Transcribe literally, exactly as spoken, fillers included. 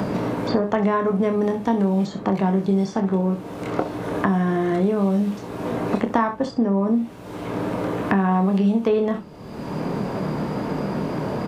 Sa Tagalog naman ng tanong, sa Tagalog din ang sagot. Ah, uh, yun. Pagkatapos nun, ah, uh, maghihintay na